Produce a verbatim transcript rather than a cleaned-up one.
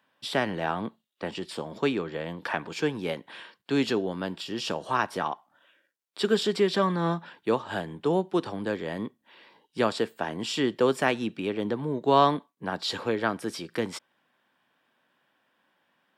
善良，但是总会有人看不顺眼，对着我们指手画脚。这个世界上呢，有很多不同的人，要是凡事都在意别人的目光，那只会让自己更